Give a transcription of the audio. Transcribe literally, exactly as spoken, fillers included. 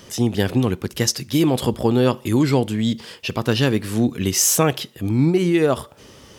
Bienvenue dans le podcast Game Entrepreneur et aujourd'hui, je vais partager avec vous les cinq meilleures